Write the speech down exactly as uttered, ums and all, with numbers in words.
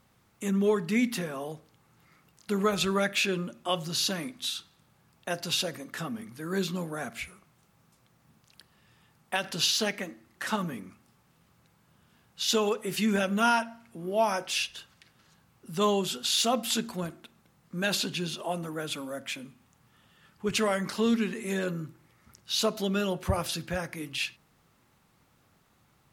in more detail the resurrection of the saints at the second coming. There is no rapture. At the second coming. So if you have not watched those subsequent messages on the resurrection, which are included in Supplemental Prophecy Package